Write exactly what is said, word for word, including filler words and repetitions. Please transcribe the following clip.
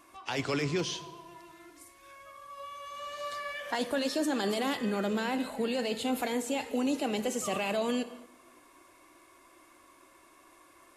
¿Hay colegios? Hay colegios de manera normal, Julio. De hecho, en Francia únicamente se cerraron